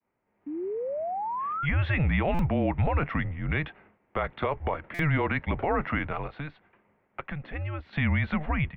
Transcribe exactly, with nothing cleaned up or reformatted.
Using the onboard monitoring unit, backed up by periodic laboratory analysis, a continuous series of readings